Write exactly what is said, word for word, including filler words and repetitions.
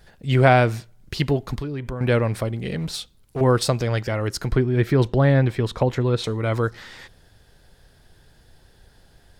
you have people completely burned out on fighting games or something like that, or it's completely, it feels bland, it feels cultureless or whatever.